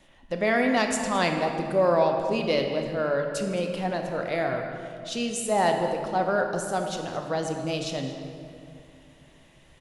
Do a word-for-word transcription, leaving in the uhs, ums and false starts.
The very next time that the girl pleaded with her to make Kenneth her heir, she said with a clever assumption of resignation,